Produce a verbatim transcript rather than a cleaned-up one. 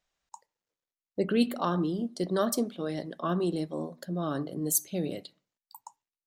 The Greek army did not employ an army-level command in this period.